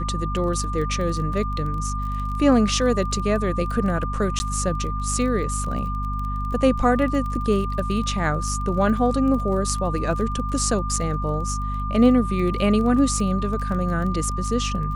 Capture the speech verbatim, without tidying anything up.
to the doors of their chosen victims, feeling sure that together they could not approach the subject seriously. But they parted at the gate of each house, the one holding the horse while the other took the soap samples, and interviewed anyone who seemed of a coming-on disposition.